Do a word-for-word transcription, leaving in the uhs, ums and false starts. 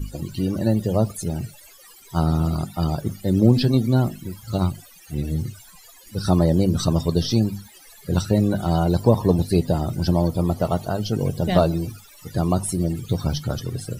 במקרים אין אינטראקציה, האמון שנבנה נקרא בכמה ימים, בכמה חודשים, ולכן הלקוח לא מוציא את, כמו שאמרנו, את המטרת על שלו, את ה-value, את המקסימום בתוך ההשקעה שלו בסדר.